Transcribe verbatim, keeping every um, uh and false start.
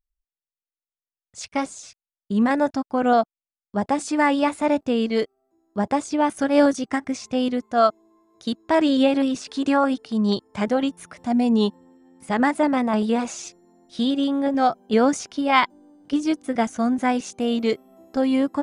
しかし、今のところ、私は癒されている、私はそれを自覚していると、きっぱり言える意識領域にたどり着くために、様々な癒し、ヒーリングの様式や技術が存在しているというこ